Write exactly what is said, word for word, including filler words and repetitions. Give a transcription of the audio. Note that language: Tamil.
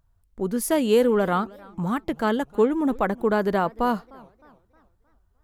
புதுசா ஏர் உழுறான், மாட்டு கால்ல கொழு முனை படக்கூடாதுடா அப்பா.